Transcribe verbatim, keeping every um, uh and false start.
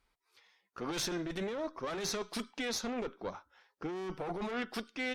그것을 믿으며 그 안에서 굳게 서는 것과 그 복음을 굳게